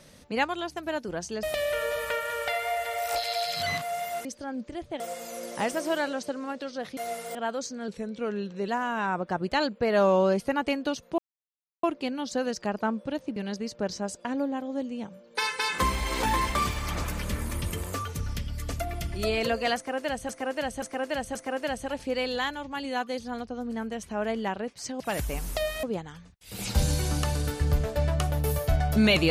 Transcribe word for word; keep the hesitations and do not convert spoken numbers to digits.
Miramos las temperaturas. Les registran trece. A estas horas los termómetros registran grados en el centro de la capital, pero estén atentos porque no se descartan precipitaciones dispersas a lo largo del día. Y en lo que a las carreteras, las carreteras, las carreteras, las carreteras se refiere, la normalidad es la nota dominante hasta ahora en la red, según parece. Viana. Medio.